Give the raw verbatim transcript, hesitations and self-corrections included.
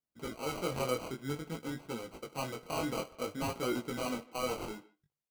You can also have a significant influence upon the conduct of not those anonymous policies.